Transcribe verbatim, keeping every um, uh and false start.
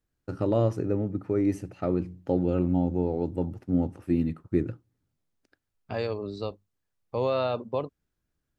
خلاص إذا مو بكويس تحاول تطور الموضوع وتضبط موظفينك وكذا. ايوه بالظبط. هو برضه